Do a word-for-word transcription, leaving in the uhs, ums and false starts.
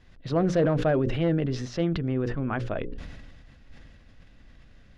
As long as I don't fight with him, it is the same to me with whom I fight.